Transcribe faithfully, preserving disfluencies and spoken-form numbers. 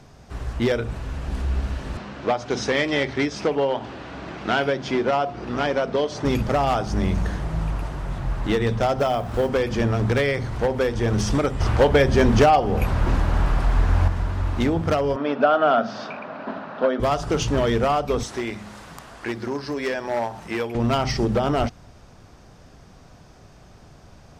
Jer Vaskrsenje je Hristovo najveći rad, najradosniji praznik, jer je tada pobeđen greh, pobeđen smrt, pobeđen đavo. I upravo mi danas toj vaskršnjoj radosti pridružujemo i ovu našu današnju